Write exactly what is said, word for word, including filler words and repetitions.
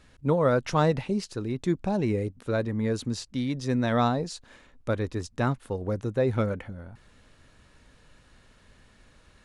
Nora tried hastily to palliate Vladimir's misdeeds in their eyes, but it is doubtful whether they heard her.